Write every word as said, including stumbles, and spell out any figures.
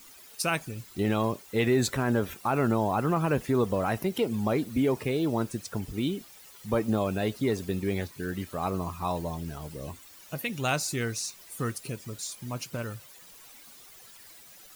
Exactly. You know, it is kind of, I don't know. I don't know how to feel about it. I think it might be okay once it's complete. But no, Nike has been doing us dirty for I don't know how long now, bro. I think last year's first kit looks much better.